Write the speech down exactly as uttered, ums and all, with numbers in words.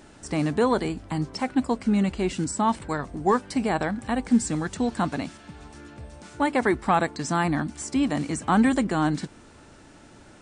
Sustainability and technical communication software work together at a consumer tool company. Like every product designer, Stephen is under the gun to